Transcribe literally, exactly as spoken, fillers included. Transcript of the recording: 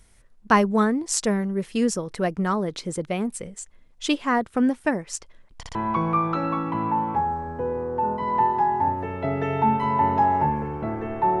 By one stern refusal to acknowledge his advances, she had from the first